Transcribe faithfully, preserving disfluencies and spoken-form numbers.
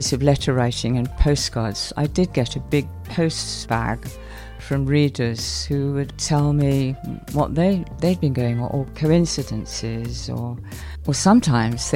of letter writing and postcards. I did get a big post bag from readers who would tell me what they, they'd been going, or, or coincidences, or, or sometimes